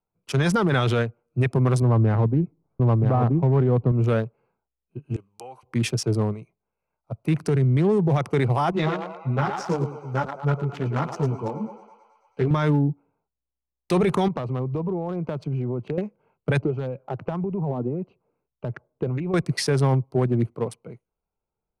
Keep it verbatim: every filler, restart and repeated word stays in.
Čo neznamená, že nepomrznú vám jahody. Vám jahody. Hovorí o tom, že, že Boh píše sezóny. A tí, ktorí milujú Boha, ktorí hľadia nad, nad, nad tým, čo je nad slnkom, tak majú dobrý kompas, majú dobrú orientáciu v živote, pretože ak tam budú hľadieť, tak ten vývoj tých sezón pôjde v ich prospech.